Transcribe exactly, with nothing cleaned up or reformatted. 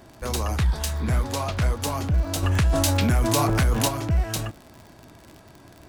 Never ever, never ever.